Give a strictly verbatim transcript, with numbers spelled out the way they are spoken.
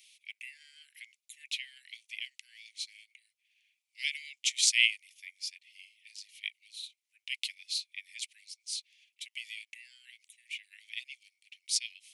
a bird and courtier of the Emperor Alexander. Why don't you say anything, said he, as if it was ridiculous in his presence to be the adorer and courtier of anyone but himself.